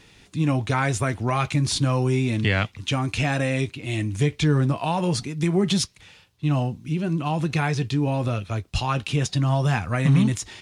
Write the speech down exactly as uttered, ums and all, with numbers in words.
you know, guys like Rockin' Snowy and yeah. John Caddick and Victor and the, all those, they were just, you know, even all the guys that do all the like podcast and all that, right? Mm-hmm. I mean, it's